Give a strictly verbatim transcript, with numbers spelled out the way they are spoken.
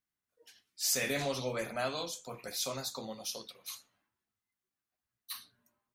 Seremos gobernados por personas como nosotros.